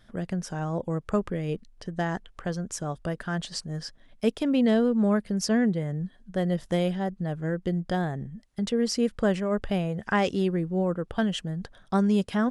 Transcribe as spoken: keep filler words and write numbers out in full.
reconcile, or appropriate to that present self by consciousness, it can be no more concerned in than if they had never been done, and to receive pleasure or pain, that is reward or punishment, on the account